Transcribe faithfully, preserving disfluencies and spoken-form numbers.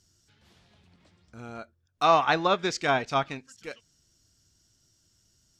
Uh, oh, I love this guy talking.